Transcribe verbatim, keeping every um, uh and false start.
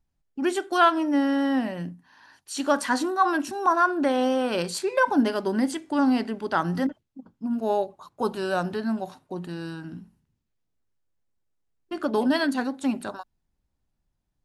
우리 집 고양이는 지가 자신감은 충만한데 실력은 내가 너네 집 고양이 애들보다 안 되는 거 같거든. 안 되는 거 같거든. 그러니까 너네는 자격증 있잖아.